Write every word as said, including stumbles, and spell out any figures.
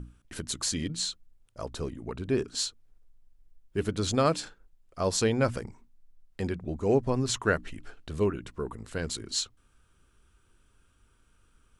If it succeeds, I'll tell you what it is. If it does not, I'll say nothing, and it will go upon the scrap heap devoted to broken fancies.